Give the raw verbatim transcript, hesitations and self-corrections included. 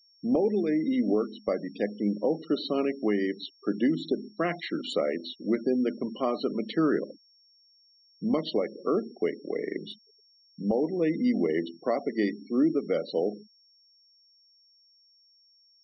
Modal A E works by detecting ultrasonic waves produced at fracture sites within the composite material. Much like earthquake waves, modal A E waves propagate through the vessel